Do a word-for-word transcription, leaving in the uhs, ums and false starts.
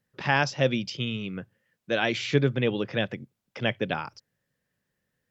pass heavy team that I should have been able to connect the connect the dots.